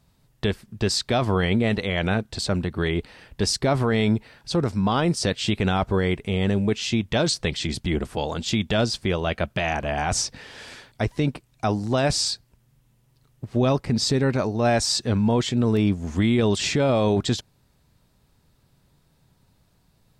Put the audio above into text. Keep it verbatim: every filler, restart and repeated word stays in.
di- discovering, and Anna to some degree, discovering sort of mindset she can operate in, in which she does think she's beautiful and she does feel like a badass. I think a less well-considered, a less emotionally real show just